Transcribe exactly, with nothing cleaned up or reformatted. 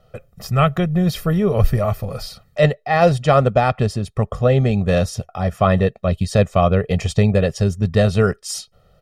But it's not good news for you, O Theophilus. And as John the Baptist is proclaiming this, I find it, like you said, Father, interesting that it says the deserts.